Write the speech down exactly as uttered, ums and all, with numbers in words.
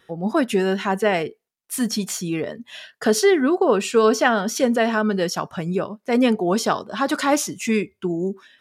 我们会觉得他在自欺欺人。可是如果说像现在他们的小朋友在念国小的，他就开始去读